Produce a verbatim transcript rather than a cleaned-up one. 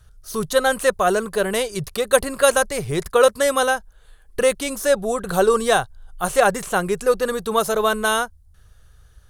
सूचनांचे पालन करणे इतके कठीण का जाते हेच कळत नाही मला. ट्रेकिंगचे बूट घालून या असे आधीच सांगितले होते ना मी तुम्हा सर्वांना.